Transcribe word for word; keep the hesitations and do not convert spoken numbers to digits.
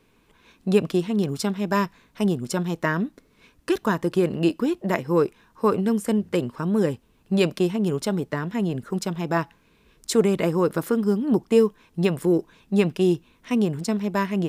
Nhiệm kỳ hai nghìn không trăm hai mươi ba đến hai nghìn không trăm hai mươi tám, kết quả thực hiện nghị quyết Đại hội Hội Nông dân tỉnh khóa mười, nhiệm kỳ hai nghìn không trăm mười tám đến hai nghìn không trăm hai mươi ba, chủ đề đại hội và phương hướng mục tiêu, nhiệm vụ nhiệm kỳ hai nghìn không trăm hai mươi ba đến hai nghìn